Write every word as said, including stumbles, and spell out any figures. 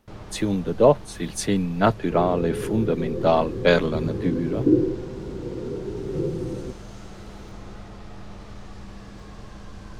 L'educaziun dad oz, il segn natüral e fundamental per la natüra.